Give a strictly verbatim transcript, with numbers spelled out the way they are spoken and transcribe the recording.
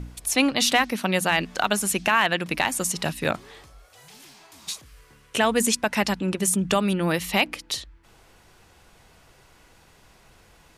zwingend eine Stärke von dir sein. Aber das ist egal, weil du begeisterst dich dafür. Ich glaube, Sichtbarkeit hat einen gewissen Dominoeffekt.